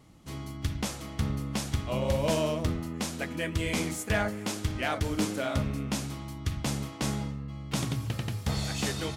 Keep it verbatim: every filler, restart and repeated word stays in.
Oh, tak neměj strach, já budu tam. Až jednou